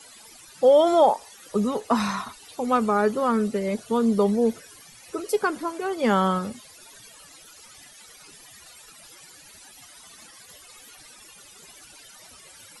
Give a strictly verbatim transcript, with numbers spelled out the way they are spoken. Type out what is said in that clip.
어머, 누, 아, 정말 말도 안 돼. 그건 너무 끔찍한 편견이야.